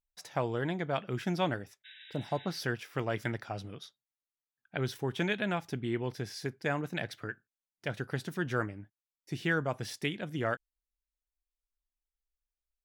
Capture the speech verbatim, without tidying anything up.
how learning about oceans on Earth can help us search for life in the cosmos. I was fortunate enough to be able to sit down with an expert, Doctor Christopher German, to hear about the state of the art